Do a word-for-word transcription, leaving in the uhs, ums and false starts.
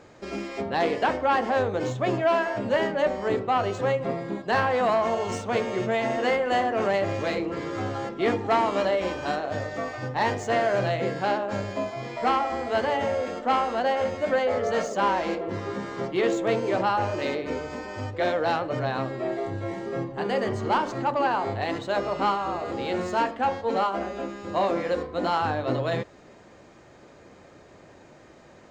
Now you duck right home and swing your arms and everybody swing. Now you all swing your pretty little red wings. You promenade her and serenade her. Promenade, promenade the breezy side. You swing your honey, go round and round. And then it's last couple out and you circle hard. The inside couple dive, oh you dip and dive and away.